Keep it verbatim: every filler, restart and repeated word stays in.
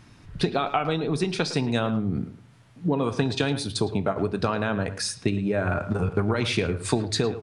I mean, it was interesting. Um, one of the things James was talking about with the dynamics, the uh, the, the ratio full tilt